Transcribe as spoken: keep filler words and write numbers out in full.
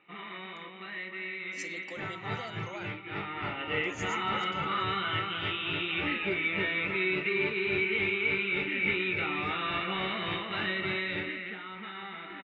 Se le conmemora en Ruanda, por su supuesto amor.